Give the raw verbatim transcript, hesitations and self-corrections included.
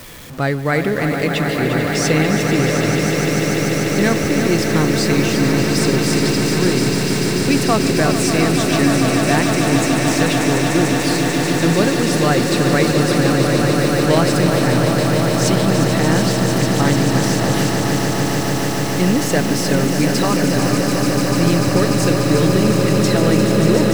by writer and educator Sam Theodore. In our previous conversation in episode sixty-three, we talked about Sam's journey back to his ancestral roots and what it was like to write his memoir, Lost and Found, seeking the past and finding myself. In this episode, we talk about the importance of building and telling your